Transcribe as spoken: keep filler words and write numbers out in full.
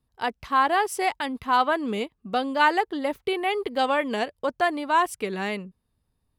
अठारह सए अंठावन मे बंगालक लेफ्टिनेंट गवर्नर ओतय निवास कयलनि।